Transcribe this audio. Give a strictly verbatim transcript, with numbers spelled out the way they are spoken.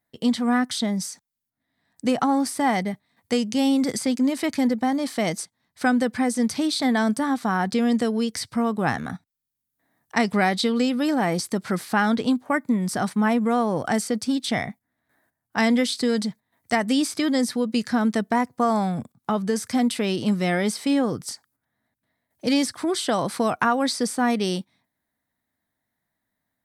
interactions. They all said they gained significant benefits from the presentation on Dafa during the week's program. I gradually realized the profound importance of my role as a teacher. I understood that these students would become the backbone of this country in various fields. It is crucial for our society